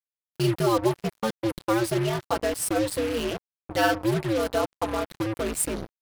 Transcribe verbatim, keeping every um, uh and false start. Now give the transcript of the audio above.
কিন্তু অৱশেষত ওঠৰ জনীয়া সদস্যৰ জুৰীয়ে দ্য গুড ৰোডক সমৰ্থন কৰিছিল।